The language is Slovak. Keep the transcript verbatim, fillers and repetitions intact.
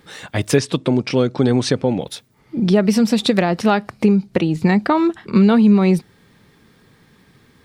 Aj cez to tomu človeku nemusia pomôcť. Ja by som sa ešte vrátila k tým príznakom. Mnohí moji